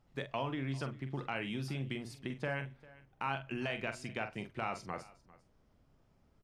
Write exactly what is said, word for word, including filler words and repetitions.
The only reason people are using Beam Splitter are legacy Gatling plasmas.